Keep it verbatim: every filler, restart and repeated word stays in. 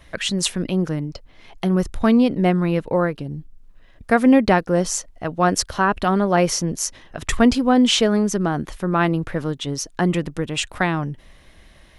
instructions from England, and with poignant memory of Oregon. Governor Douglas at once clapped on a license of twenty-one shillings a month for mining privileges under the British Crown.